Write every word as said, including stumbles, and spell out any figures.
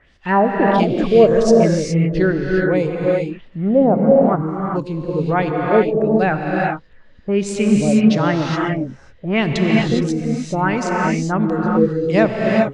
Alpha came toward us in the imperious way, never once looking to the right or to the left. They seemed like giants, and to increase in size and numbers were never